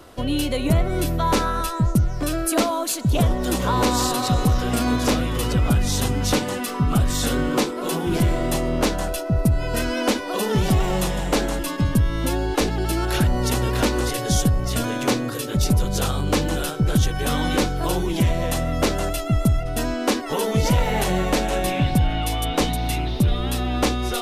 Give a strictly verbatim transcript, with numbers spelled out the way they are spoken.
你的远方就是天堂。想象我的灵魂早已变成满身情，满身路。Oh yeah，Oh yeah， 看见的看不见的瞬间的永恒的清早长啊，大雪飘扬。Oh yeah，Oh yeah。